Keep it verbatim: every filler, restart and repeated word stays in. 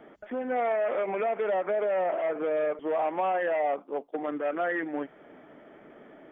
این ملا برادر از زعمای و قماندانای